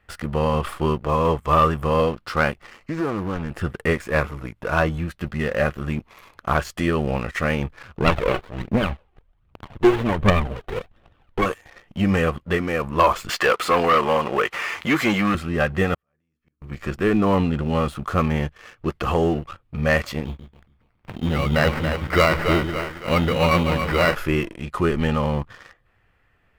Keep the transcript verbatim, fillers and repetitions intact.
basketball, football, volleyball, track. You're going to run into the ex-athlete. I used to be an athlete. I still want to train like an athlete. Now, there's no problem with that. But you may have, they may have lost a step somewhere along the way. You can usually identify because they're normally the ones who come in with the whole matching, you know, Nike, Nike dry fit, Under Armour dry fit equipment on.